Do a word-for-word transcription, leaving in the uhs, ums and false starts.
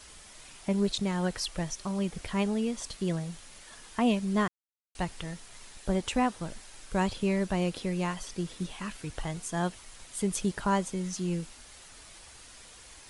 and which now expressed only the kindliest feeling. I am not a spectre, but a traveler, brought here by a curiosity he half repents of, since he causes you